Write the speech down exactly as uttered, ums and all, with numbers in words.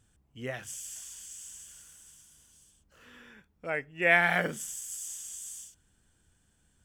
yes like yes